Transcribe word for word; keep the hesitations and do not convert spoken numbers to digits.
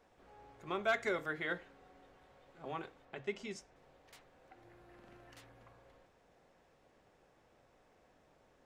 Come on back over here. I want to... I think he's...